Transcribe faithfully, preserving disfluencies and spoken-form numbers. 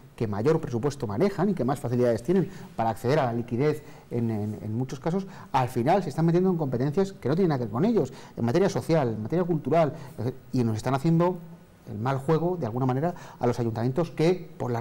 que mayor presupuesto manejan y que más facilidades tienen para acceder a la liquidez en, en, en muchos casos, al final se están metiendo en competencias que no tienen nada que ver con ellos, en materia social, en materia cultural, y nos están haciendo el mal juego, de alguna manera, a los ayuntamientos que, por la